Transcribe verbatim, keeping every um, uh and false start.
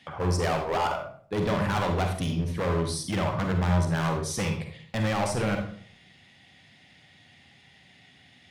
Jose Alvarado. They don't have a lefty who throws, you know, one hundred miles an hour with sink. And they also don't have